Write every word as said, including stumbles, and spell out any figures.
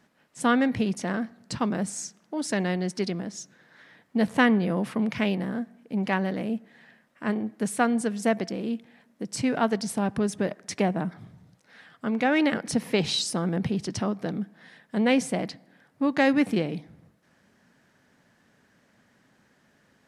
Simon Peter, Thomas, also known as Didymus, Nathanael from Cana in Galilee, and the sons of Zebedee, the two other disciples, were together. "I'm going out to fish," Simon Peter told them, and they said, "We'll go with you."